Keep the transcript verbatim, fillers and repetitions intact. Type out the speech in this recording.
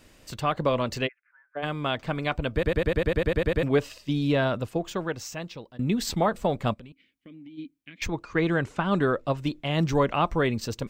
To talk about on today's program, uh, coming up in a bit, bit, bit, bit, bit, bit, bit, bit with the uh, the folks over at Essential, a new smartphone company from the actual creator and founder of the Android operating system,